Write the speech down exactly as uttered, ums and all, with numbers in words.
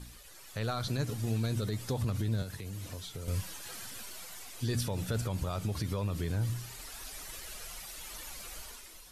Helaas net op het moment dat ik toch naar binnen ging als uh, lid van Vetkamp Praat, mocht ik wel naar binnen.